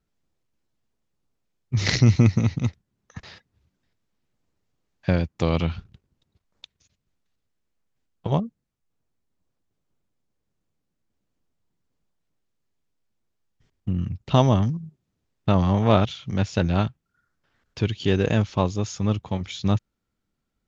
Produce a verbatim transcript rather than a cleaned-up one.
Evet, doğru. Ama hmm, tamam. Tamam, var. Mesela Türkiye'de en fazla sınır komşusuna